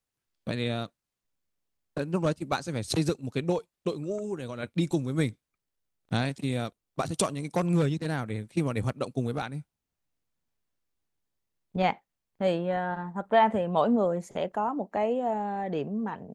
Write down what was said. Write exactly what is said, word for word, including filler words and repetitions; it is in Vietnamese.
Vậy thì uh, lúc đó thì bạn sẽ phải xây dựng một cái đội đội ngũ để gọi là đi cùng với mình. Đấy, thì uh, bạn sẽ chọn những cái con người như thế nào để khi mà để hoạt động cùng với bạn ấy? Dạ, thì uh, thật ra thì mỗi người sẽ có một cái uh, điểm mạnh